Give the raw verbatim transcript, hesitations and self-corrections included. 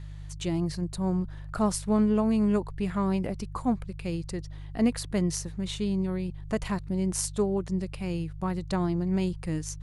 James and Tom cast one longing look behind at the complicated and expensive machinery that had been installed in the cave by the diamond makers,